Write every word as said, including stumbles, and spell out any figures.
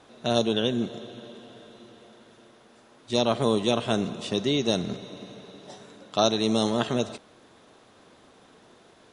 أهل العلم جرحوا جرحا شديدا. قال الإمام أحمد